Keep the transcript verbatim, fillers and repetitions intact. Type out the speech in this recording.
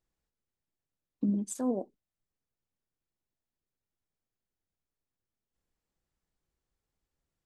うん、そう。